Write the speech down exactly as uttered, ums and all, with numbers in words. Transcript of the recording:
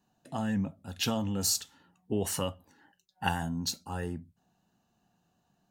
I'm a journalist, author, and I